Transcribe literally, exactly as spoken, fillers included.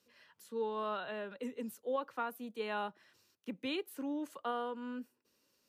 zur, äh, ins Ohr quasi der Gebetsruf, ähm,